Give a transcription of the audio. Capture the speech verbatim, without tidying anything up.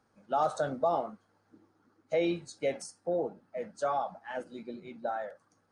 Lost and Bound, Page gets Ford a job as legal aid lawyer.